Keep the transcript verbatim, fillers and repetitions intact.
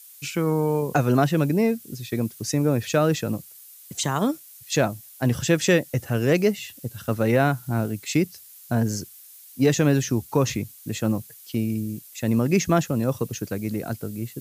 שהוא... אבל מה שמגניב זה שגם דפוסים גם אפשר לשנות. אפשר? אפשר. אני חושב שאת הרגש, את החוויה הרגשית, אז יש שם איזשהו קושי לשנות. כי כשאני מרגיש משהו, אני לא יכול פשוט להגיד לי, אל תרגיש את